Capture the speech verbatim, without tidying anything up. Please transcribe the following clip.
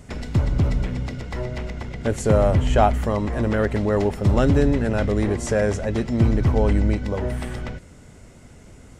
That's a shot from An American Werewolf in London, and I believe it says, "I didn't mean to call you meatloaf."